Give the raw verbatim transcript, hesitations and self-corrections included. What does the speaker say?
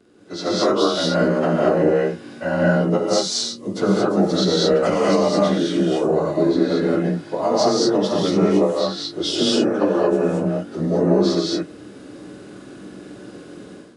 It's a first highway, and that's terrible to say. I don't know how to use for one of these either. Honestly, it comes to visual effects. It's just going to come over from the more noise.